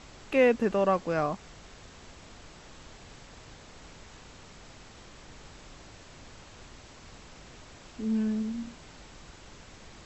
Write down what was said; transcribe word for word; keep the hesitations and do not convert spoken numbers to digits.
게 되더라고요. 음.